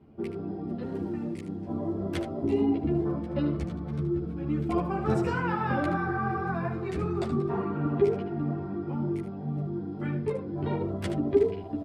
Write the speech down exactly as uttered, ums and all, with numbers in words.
When you fall from the sky, you